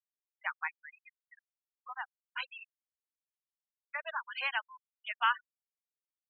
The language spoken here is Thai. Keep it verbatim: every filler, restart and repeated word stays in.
อยากไปไหมก็แบบไม่ดีได้ไปต่างประเทศอะมึงเก็ตปะ